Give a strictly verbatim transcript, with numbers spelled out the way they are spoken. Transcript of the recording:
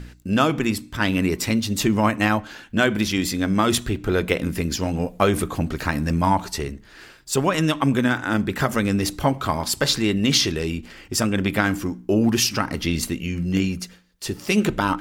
nobody's paying any attention to right now. Nobody's using, and most people are getting things wrong or overcomplicating their marketing. So what in the, I'm going to um, be covering in this podcast, especially initially, is I'm going to be going through all the strategies that you need to think about